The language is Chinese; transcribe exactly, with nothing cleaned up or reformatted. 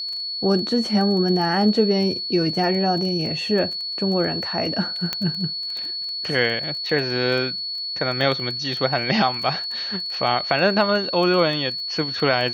我之前我们南安这边有一家日料店，也是中国人开的。对，确实可能没有什么技术含量吧，反而反正他们欧洲人也吃不出来